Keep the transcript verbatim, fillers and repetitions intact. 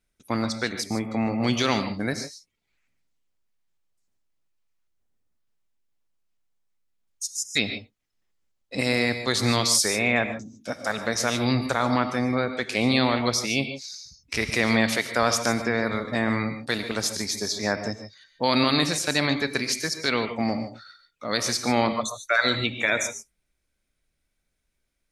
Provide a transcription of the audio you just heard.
con las pelis, muy como muy llorón, ¿me entiendes? Sí. Eh, pues no sé, a- ta- tal vez algún trauma tengo de pequeño o algo así, que, que me afecta bastante ver em, películas tristes, fíjate. O no necesariamente tristes, pero como a veces como nostálgicas.